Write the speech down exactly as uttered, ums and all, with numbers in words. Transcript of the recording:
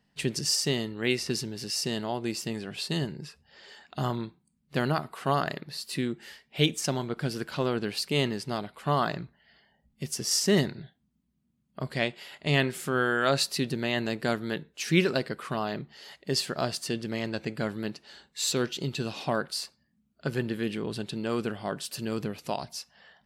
Hatred's a sin. Racism is a sin. All these things are sins. Um, they're not crimes. To hate someone because of the color of their skin is not a crime. It's a sin. Okay? And for us to demand that government treat it like a crime is for us to demand that the government search into the hearts of individuals and to know their hearts, to know their thoughts.